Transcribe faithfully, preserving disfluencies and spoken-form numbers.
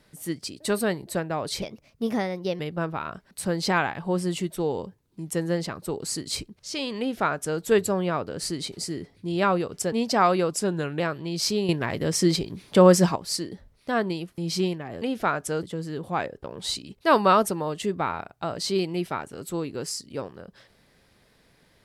自己，就算你赚到钱，你可能也没办法存下来，或是去做你真正想做的事情。吸引力法则最重要的事情是你要有正，你只要有正能量，你吸引来的事情就会是好事。那你你吸引来的力法则就是坏的东西。那我们要怎么去把呃吸引力法则做一个使用呢？